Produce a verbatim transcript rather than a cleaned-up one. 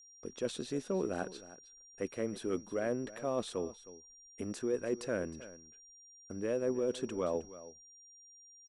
But just as he thought that, they came to a grand castle. Into it they turned, and there they were to dwell.